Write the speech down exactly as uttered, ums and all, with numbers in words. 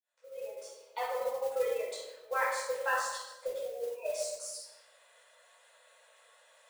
Brilliant, ever more brilliant, wax the fast thickening mists.